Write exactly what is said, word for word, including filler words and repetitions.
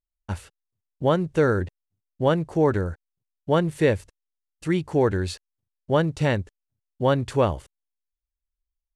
half, one third, one quarter, one fifth, three quarters, one tenth, one twelfth.